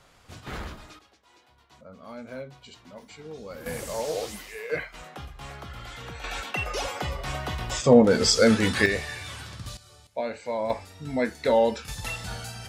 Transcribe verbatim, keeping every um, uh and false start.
And Ironhead just knocks you away. Oh yeah. Thorn is M V P. By far. Oh my god.